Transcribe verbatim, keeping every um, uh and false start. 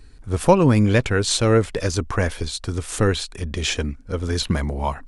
The following letters served as a preface to the first edition of this memoir.